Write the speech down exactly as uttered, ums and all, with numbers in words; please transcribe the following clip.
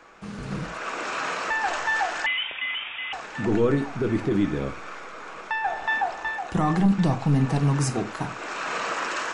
Govori da bih te video. Program dokumentarnog zvuka.